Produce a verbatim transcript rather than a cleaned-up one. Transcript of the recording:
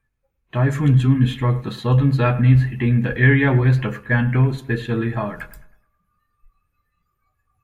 Typhoon June struck the southern Japanese, hitting the area west of Kanto especially hard.